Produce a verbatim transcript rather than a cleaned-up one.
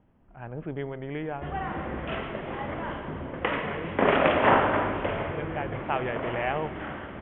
อ่านหนังสือพิมพ์วันนี้หรือยังเรื่องกลายเป็นข่าวใหญ่ไปแล้ว